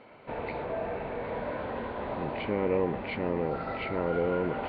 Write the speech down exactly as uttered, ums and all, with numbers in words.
Machado, Machado, Machado,